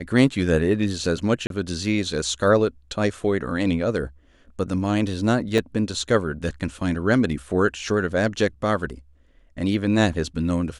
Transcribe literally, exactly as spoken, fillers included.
I grant you that it is as much of a disease as scarlet, typhoid, or any other, but the mind has not yet been discovered that can find a remedy for it short of abject poverty, and even that has been known to fail.